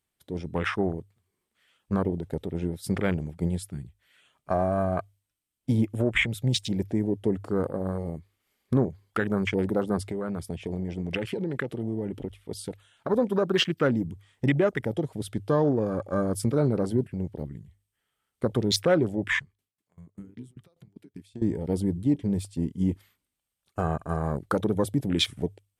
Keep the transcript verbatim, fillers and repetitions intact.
тоже большого народа, который живет в центральном Афганистане. А, и, в общем, сместили-то его только, а, ну, когда началась гражданская война, сначала между маджахедами, которые воевали против СССР, а потом туда пришли талибы, ребята, которых воспитало а, Центральное разведывательное управление, которые стали, в общем, результатом вот этой всей разведдеятельности, и а, а, которые воспитывались вот